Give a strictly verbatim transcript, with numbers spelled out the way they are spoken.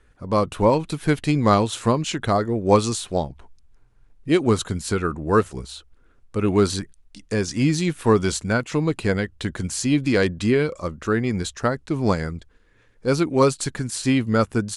About twelve to fifteen miles from Chicago was a swamp. It was considered worthless, but it was as easy for this natural mechanic to conceive the idea of draining this tract of land as it was to conceive methods